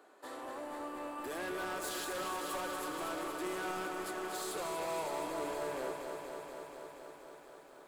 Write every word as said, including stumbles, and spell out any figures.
دل از شرافت مردیت صاحب